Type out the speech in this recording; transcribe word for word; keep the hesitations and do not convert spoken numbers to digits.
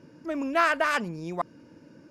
ทำไมมึงหน้าด้านอย่างนี้วะ